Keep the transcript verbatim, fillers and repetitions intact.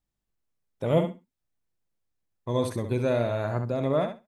تمام. خلاص لو كده هبدأ انا بقى.